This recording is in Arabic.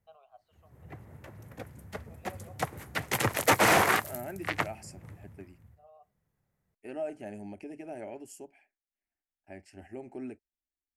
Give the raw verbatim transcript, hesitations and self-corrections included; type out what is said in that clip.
انا عندي فكره احسن في الحته دي. ايه رايك؟ يعني هما كده كده هيقعدوا الصبح، هيتشرح لهم كل